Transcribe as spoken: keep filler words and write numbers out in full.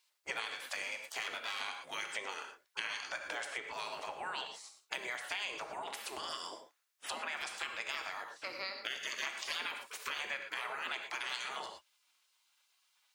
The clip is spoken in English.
United States, Canada, watching on. Uh, there's people all over the world, and you're saying the world's small. So many of us come together. Mm-hmm. I, I kind of find it ironic, but how?